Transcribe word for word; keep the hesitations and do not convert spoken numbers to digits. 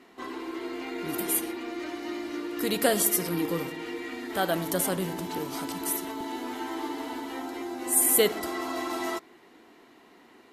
満たせ。繰り返し集に五郎、ただ満たされる時を果たくせ。セット。